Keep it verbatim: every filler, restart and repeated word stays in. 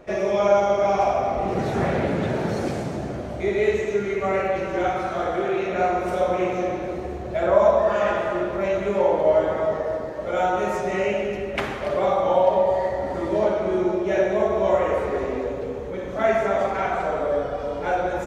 The Lord our God. It is truly right and just, our duty and our salvation, at all times to proclaim you, O Lord, but on this day, above all, to Lord you yet more gloriously, with Christ our Passover, has been